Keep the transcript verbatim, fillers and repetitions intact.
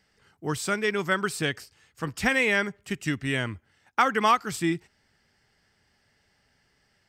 or Sunday, November sixth, from ten a m to two p m Our democracy